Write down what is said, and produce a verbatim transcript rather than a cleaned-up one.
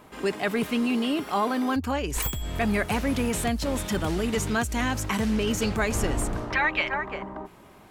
with everything you need all in one place. From your everyday essentials to the latest must-haves at amazing prices. Target. Target.